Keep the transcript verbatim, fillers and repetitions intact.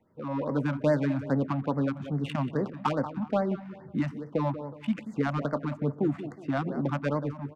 o dezerterze i zostanie państwowej w lat osiemdziesiątych, ale tutaj jest to fikcja, no taka powiedzmy półfikcja. Bohaterowie są